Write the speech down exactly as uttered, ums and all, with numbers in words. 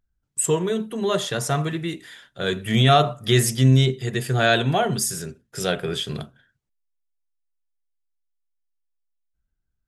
Sormayı unuttum Ulaş ya. Sen böyle bir e, dünya gezginliği hedefin hayalin var mı sizin kız arkadaşınla?